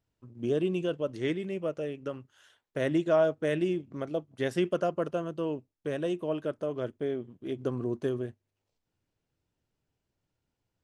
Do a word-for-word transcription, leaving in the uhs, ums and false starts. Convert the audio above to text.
Beer ही नहीं कर पाता, झेल ही नहीं पाता एकदम। पहली का पहली मतलब जैसे ही पता पड़ता मैं तो पहला ही कॉल करता हूँ घर पे, एकदम रोते हुए।